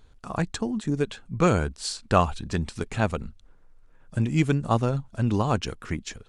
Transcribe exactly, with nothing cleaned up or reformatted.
I told you that birds darted into the cavern, and even other and larger creatures.